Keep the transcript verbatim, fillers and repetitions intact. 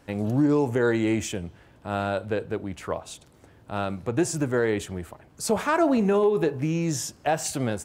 and real variation uh, that, that we trust. Um, but this is the variation we find. So how do we know that these estimates